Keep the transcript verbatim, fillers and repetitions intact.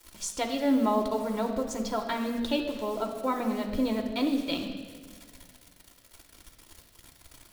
I studied and mulled over notebooks until I'm incapable of forming an opinion of anything.